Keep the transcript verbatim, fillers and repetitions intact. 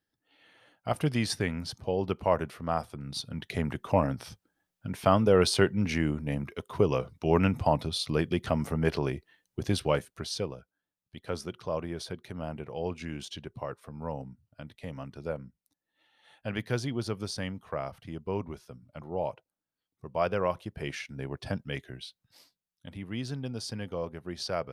After these things, Paul departed from Athens and came to Corinth, and found there a certain Jew named Aquila, born in Pontus, lately come from Italy, with his wife Priscilla, because that Claudius had commanded all Jews to depart from Rome, and came unto them. And because he was of the same craft, he abode with them, and wrought, for by their occupation they were tent makers. And he reasoned in the synagogue every Sabbath,